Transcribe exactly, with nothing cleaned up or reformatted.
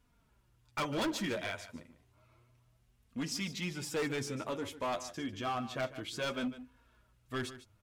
I want you to ask me. We see Jesus say this in other spots too. John chapter seven, verse